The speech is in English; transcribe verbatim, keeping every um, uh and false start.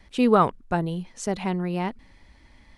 "She won't, Bunny," said Henriette.